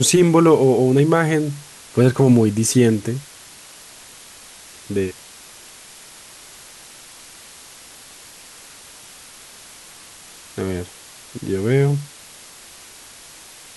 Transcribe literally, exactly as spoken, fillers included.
un símbolo o, o una imagen puede ser como muy diciente de... A ver, yo veo.